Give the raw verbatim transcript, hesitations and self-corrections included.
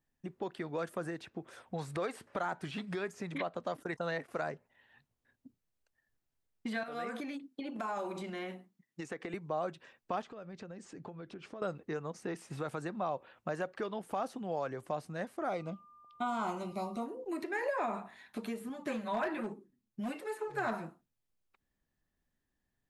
E pouquinho, eu gosto de fazer, tipo, uns dois pratos gigantes assim, de batata frita na airfry. Já Eu logo nem aquele, aquele balde, né? Isso é aquele balde. Particularmente, eu nem sei, como eu tô te falando, eu não sei se isso vai fazer mal. Mas é porque eu não faço no óleo, eu faço na airfry, né? Ah, então, então muito melhor. Porque se não tem óleo, muito mais saudável.